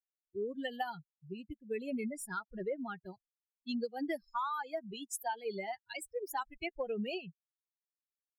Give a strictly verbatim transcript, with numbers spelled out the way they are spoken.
ஊர்ல எல்லாம் வீட்டுக்கு வெளியே நின்னு சாப்பிடவே மாட்டோம். இங்க வந்து ஹாயா பீச் சாலையில ஐஸ்கிரீம் சாப்பிட்டுட்டே போறோமே.